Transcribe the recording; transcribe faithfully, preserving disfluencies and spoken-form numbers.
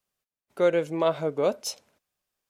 God of Mahagot.